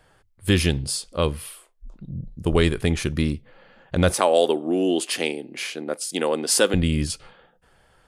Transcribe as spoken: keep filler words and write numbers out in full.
visions of the way that things should be. And that's how all the rules change. And that's, you know, in the seventies,